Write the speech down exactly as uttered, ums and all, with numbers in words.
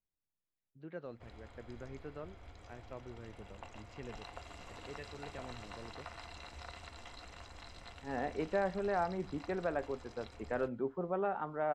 দুটা দল থাকবে, একটা বিবাহিত দল আর একটা অবিবাহিত দল, মানে ছেলেদের। এটা এটা করলে কেমন হয় বলো তো? হ্যাঁ, এটা আসলে আমি বিকেল বেলা করতে চাচ্ছি, কারণ দুপুর বেলা আমরা